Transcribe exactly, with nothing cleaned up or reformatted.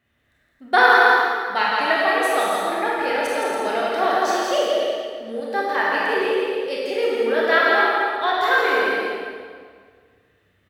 ବାଃ! ବାତିଲ ପାଇଁ ସମ୍ପୂର୍ଣ୍ଣ ଫେରସ୍ତ ଉପଲବ୍ଧ ଅଛି କି? ମୁଁ ତ ଭାବିଥିଲି ଏଥିରେ ମୂଳ ଦାମ୍‌ର ଅଧା ମିଳେ।